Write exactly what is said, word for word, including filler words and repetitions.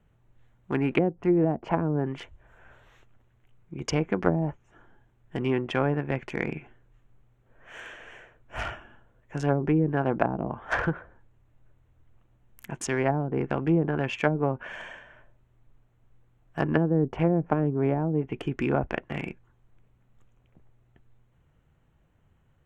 when you get through that challenge, you take a breath and you enjoy the victory. Because there will be another battle. That's the reality. There'll be another struggle. Another terrifying reality to keep you up at night.